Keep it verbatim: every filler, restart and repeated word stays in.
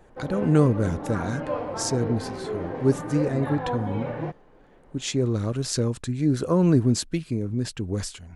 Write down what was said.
"I don't know about that," said Missus Holt, with the angry tone which she allowed herself to use only when speaking of Mister Western.